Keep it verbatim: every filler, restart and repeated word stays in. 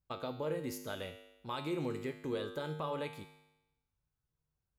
म्हाका बरें दिसतालें. मागीर म्हणजे टुवेल्थांत पावलें की